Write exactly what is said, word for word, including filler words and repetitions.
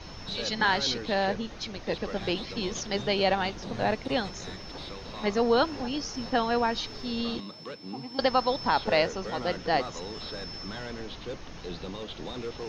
de ginástica rítmica, que eu também fiz, mas daí era mais quando eu era criança. Mas eu amo isso, então eu acho que eu devo voltar para essas modalidades.